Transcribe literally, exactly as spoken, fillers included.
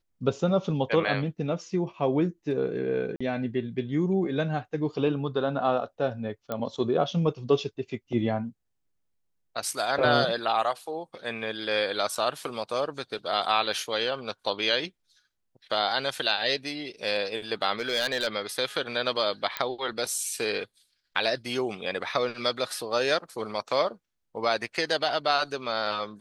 بس أنا في المطار تمام. أمِّنت نفسي وحوّلت آآ يعني بال باليورو اللي أنا هاحتاجه خلال المدة اللي أنا قعدتها هناك، فاهم أقصد إيه؟ عشان ما تفضلش تلِف كتير يعني. أصل ف أنا اللي أعرفه إن ال الأسعار في المطار بتبقى أعلى شوية من الطبيعي. فأنا في العادي آه، اللي بعمله يعني لما بسافر إن أنا ب- بحول بس آه، على قد يوم، يعني بحول مبلغ صغير في المطار، وبعد كده بقى بعد ما